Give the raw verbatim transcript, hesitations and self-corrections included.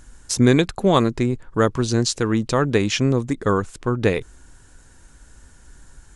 This minute quantity represents the retardation of the Earth per day.